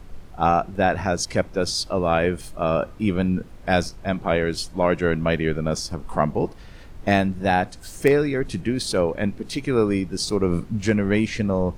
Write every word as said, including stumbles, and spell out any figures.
uh, that has kept us alive uh, even as empires larger and mightier than us have crumbled. And that failure to do so, and particularly the sort of generational